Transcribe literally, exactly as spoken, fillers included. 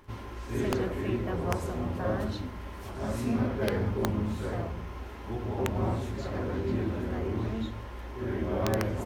Seja feita a vossa vontade, assim na terra como no céu. O pão nosso de cada dia nos dai hoje, perdoai